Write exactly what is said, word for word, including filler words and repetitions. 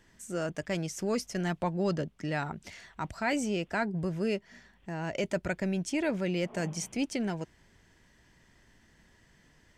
такая несвойственная погода для Абхазии. Как бы вы это прокомментировали? Это действительно вот